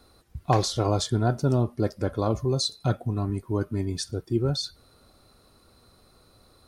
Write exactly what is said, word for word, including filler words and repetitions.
Els relacionats en el plec de clàusules economicoadministratives.